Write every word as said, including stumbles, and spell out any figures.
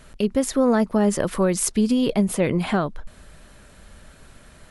Apis will likewise afford speedy and certain help.